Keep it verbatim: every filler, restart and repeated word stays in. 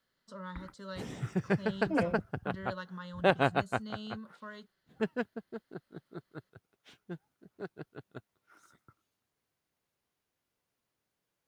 or I had to like claim some under like my own business name for it.